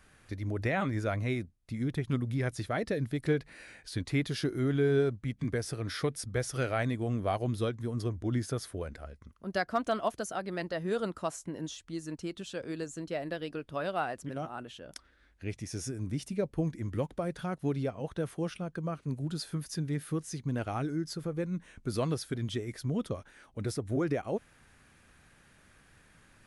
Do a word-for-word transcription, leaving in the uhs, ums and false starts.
Die Modernen, die sagen, hey, die Öltechnologie hat sich weiterentwickelt, synthetische Öle bieten besseren Schutz, bessere Reinigung, warum sollten wir unseren Bullis das vorenthalten? Und da kommt dann oft das Argument der höheren Kosten ins Spiel. Synthetische Öle sind ja in der Regel teurer als mineralische. Ja. Richtig, das ist ein wichtiger Punkt. Im Blogbeitrag wurde ja auch der Vorschlag gemacht, ein gutes fünfzehn W vierzig Mineralöl zu verwenden, besonders für den J X-Motor. Und das, obwohl der auch